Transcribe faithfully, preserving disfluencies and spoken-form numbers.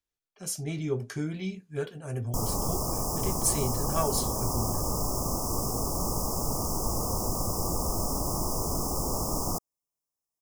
Das Medium Köhli wird in einem Horoskop mit dem zehnten Haus verbunden.